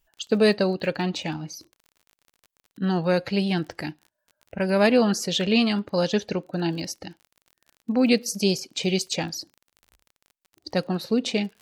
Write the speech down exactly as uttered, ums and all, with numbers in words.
чтобы это утро кончалось. Новая клиентка, проговорил он с сожалением, положив трубку на место. Будет здесь через час. В таком случае